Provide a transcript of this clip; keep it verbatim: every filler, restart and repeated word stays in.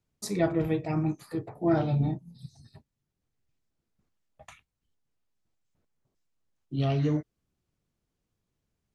consegui aproveitar muito tempo com ela, né? E aí eu